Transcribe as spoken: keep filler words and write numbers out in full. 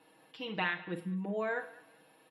came back with more